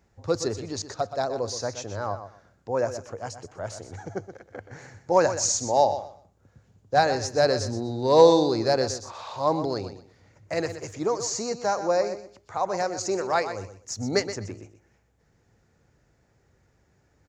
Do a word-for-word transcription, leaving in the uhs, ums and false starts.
puts it, if you just cut that little section out, boy, that's a, that's depressing. Boy, that's small. That is that is lowly. That is humbling. And if, if you don't see it that way, you probably haven't seen it rightly. It's meant to be.